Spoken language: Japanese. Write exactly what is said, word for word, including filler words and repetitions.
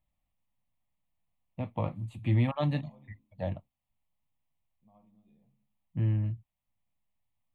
やっぱ微妙なんじゃない周り、みたいな。周りので。うん。